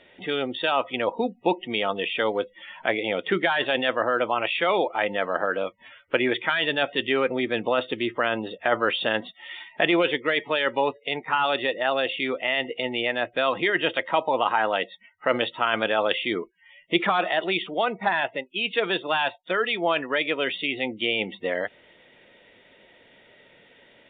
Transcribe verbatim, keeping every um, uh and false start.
to himself, you know, who booked me on this show with, you know, two guys I never heard of on a show I never heard of. But he was kind enough to do it, and we've been blessed to be friends ever since. Eddie was a great player both in college at L S U and in the N F L. Here are just a couple of the highlights from his time at L S U. He caught at least one pass in each of his last thirty-one regular season games there.